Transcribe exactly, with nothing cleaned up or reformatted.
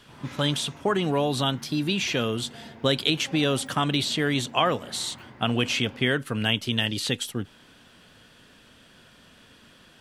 playing supporting roles on T V shows like H B O's comedy series Arliss, on which she appeared from nineteen ninety-six through